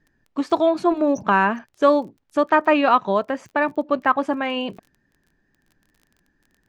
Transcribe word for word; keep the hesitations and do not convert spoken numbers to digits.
Gusto kong sumuka. So so tatayo ako ta's parang pupunta ako sa may